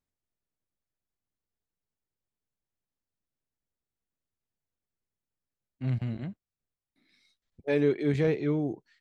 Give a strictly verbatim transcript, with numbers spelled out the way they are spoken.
Uhum. Velho, eu já eu